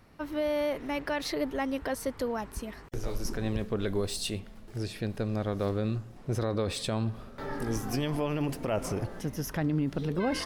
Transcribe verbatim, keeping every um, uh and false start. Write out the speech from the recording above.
W najgorszych dla niego sytuacjach. Z odzyskaniem niepodległości, ze świętem narodowym, z radością. Z dniem wolnym od pracy. Z odzyskaniem niepodległości.